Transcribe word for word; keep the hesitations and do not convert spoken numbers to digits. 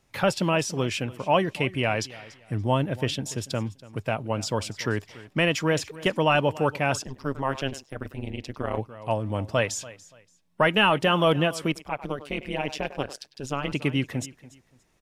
customized solution for all your K P Is in one efficient system with that one source of truth. Manage risk, get reliable forecasts, improve margins, everything you need to grow all in one place. Right now, download NetSuite's popular K P I checklist designed to give you cons-